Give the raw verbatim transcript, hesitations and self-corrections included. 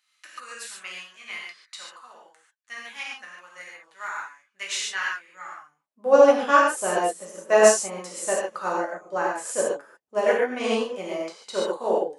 The goods remaining in it till cold, then hang them where they will dry. They should not be wrong. Boiling hot suds is the best thing to set the color of black silk. Let it remain in it till cold,